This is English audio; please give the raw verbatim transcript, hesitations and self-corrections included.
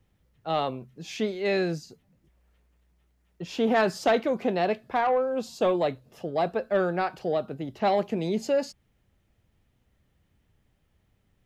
Um, she is... She has psychokinetic powers, so like telepathy, or not telepathy, telekinesis.